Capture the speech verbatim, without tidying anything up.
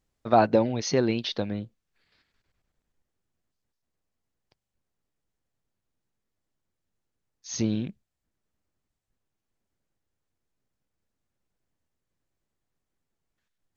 Vadão, excelente também. Sim.